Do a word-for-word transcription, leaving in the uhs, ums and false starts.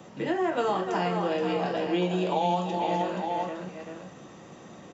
we don't have a lot of time where we are like really all together